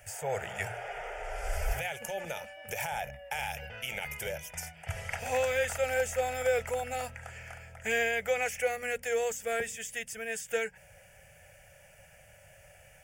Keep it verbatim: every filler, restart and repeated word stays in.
Sorg. Välkomna, det här är Inaktuellt. Ja, hejsan, hejsan och välkomna. Eh, Gunnar Strömmer heter jag, Sveriges justitieminister.